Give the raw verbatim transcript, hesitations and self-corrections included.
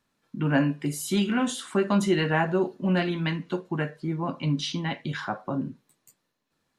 Durante siglos fue considerado un alimento curativo en China y Japón.